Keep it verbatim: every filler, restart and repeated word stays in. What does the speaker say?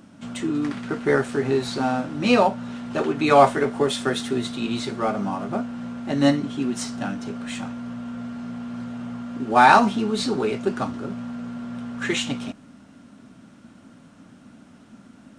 to prepare for his uh, meal that would be offered, of course, first to his deities of Radhamadava, and then he would sit down and take prasad. While he was away at the Ganga, Krishna came.